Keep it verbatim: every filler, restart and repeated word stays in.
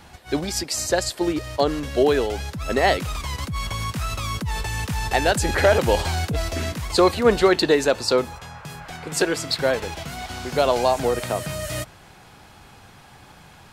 that we successfully unboiled an egg. And that's incredible. So if you enjoyed today's episode, consider subscribing. We've got a lot more to come.